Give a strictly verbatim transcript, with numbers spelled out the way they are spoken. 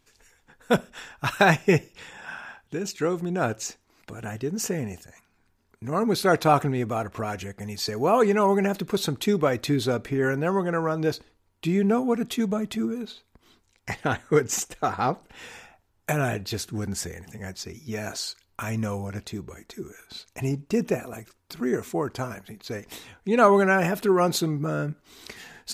I, this drove me nuts, but I didn't say anything. Norm would start talking to me about a project, and he'd say, well, you know, we're going to have to put some two by twos up here, and then we're going to run this. Do you know what a two by two is? And I would stop, and I just wouldn't say anything. I'd say, yes, I know what a two by two is. And he did that like three or four times. He'd say, you know, we're going to have to run some uh,